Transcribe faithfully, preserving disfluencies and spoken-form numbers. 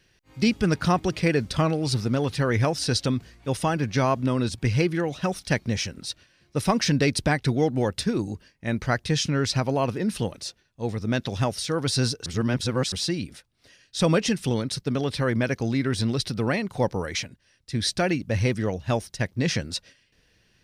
Deep in the complicated tunnels of the military health system, you'll find a job known as behavioral health technicians. The function dates back to World War Two, and practitioners have a lot of influence over the mental health services members receive. So much influence that the military medical leaders enlisted the RAND Corporation to study behavioral health technicians.